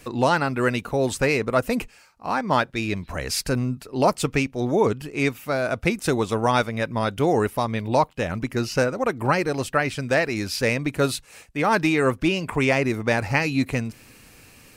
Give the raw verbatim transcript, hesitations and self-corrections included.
line under any calls there, but I think I might be impressed, and lots of people would, if uh, a pizza was arriving at my door if I'm in lockdown, because uh, what a great illustration that is, Sam, because the idea of being creative about how you can